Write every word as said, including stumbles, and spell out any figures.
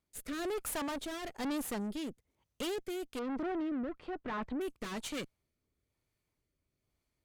સ્થાનિક સમાચાર અને સંગીત એ તે કેન્દ્રોની મુખ્ય પ્રાથમિકતા છે.